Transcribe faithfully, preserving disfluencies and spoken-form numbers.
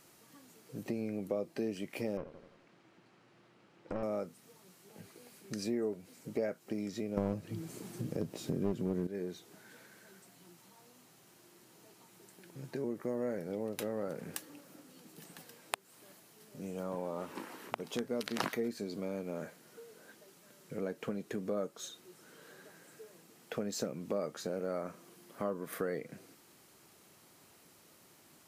The thing about this, you can't uh, zero gap these, you know. It's, it is what it is. But they work alright, they work alright. You know, uh, but check out these cases, man. Uh, they're like twenty-two bucks. twenty something bucks at uh, Harbor Freight.